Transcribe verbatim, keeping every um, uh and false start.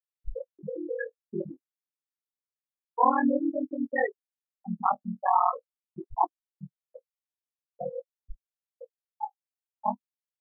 Or maybe they think that I'm talking about